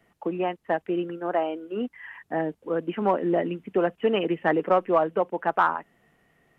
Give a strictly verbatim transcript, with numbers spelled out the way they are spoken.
accoglienza per i minorenni, eh, diciamo l'intitolazione risale proprio al dopo capace.